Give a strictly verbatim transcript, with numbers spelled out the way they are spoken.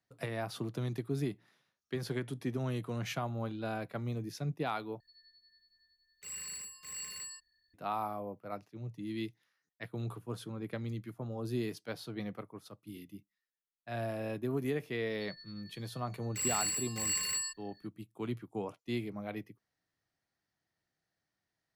È assolutamente così. Penso che tutti noi conosciamo il Cammino di Santiago o per altri motivi, è comunque forse uno dei cammini più famosi e spesso viene percorso a piedi. Ehm, devo dire che, mhmm, ce ne sono anche molti altri molto più piccoli, più corti, che magari ti